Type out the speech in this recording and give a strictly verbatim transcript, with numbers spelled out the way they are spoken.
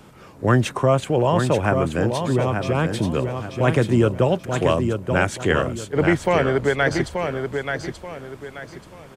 Orange Cross will also Orange have Cross events throughout have Jacksonville, events throughout like at the Adult like Club Mascaras. It'll be fun. It'll be a nice, fun. It'll be a nice, fun. It'll be a nice, fun.